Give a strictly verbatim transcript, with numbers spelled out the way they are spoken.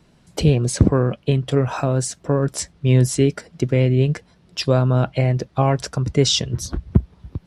Teams for inter-house sports, music, debating, drama and art competitions.